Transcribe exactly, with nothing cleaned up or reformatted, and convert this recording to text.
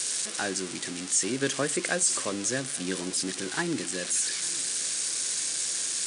also Vitamin C, wird häufig als Konservierungsmittel eingesetzt.